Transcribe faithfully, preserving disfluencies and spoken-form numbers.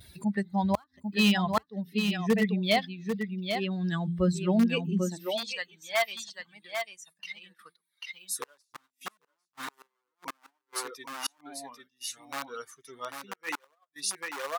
complètement noir. Et en fait, on fait des jeux de lumière, des jeux de lumière, et on est en pose longue, et, et pose longue, la lumière, et ça permet de et ça peut créer une photo. Créer une photo. Cette édition, cette édition de la photographie, il va y avoir